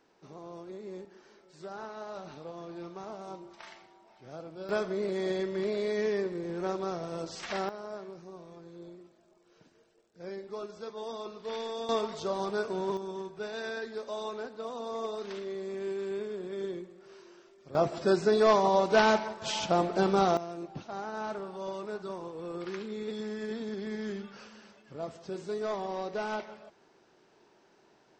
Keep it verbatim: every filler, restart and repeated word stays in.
های زهرای من گر بروی میمیرم از تنهایی. ای گل ز بلبل جان او بیعانه داری، رفته ز یادت شمع من پروانه داری، رفته ز یادت